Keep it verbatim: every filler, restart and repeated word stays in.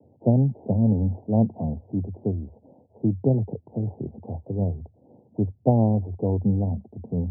Sun shining slantwise through the trees, through delicate traces across the road, with bars of golden light between.